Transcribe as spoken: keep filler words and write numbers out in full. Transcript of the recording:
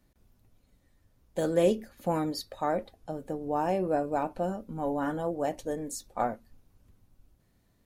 The lake forms part of the Wairarapa Moana Wetlands Park.